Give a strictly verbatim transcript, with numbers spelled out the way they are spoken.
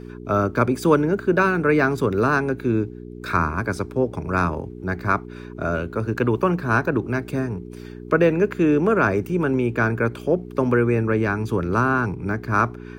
กับอีกส่วนหนึ่งก็คือด้านระยางส่วนล่างก็คือขากับสะโพกของเรานะครับก็คือกระดูกต้นขากระดูกหน้าแข้งประเด็นก็คือเมื่อไหร่ที่มันมีการกระทบตรงบริเวณระยางส่วนล่างนะครับ